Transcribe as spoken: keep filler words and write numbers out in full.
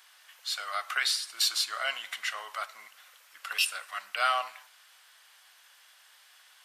So I press, this is your only control button, you press that one down,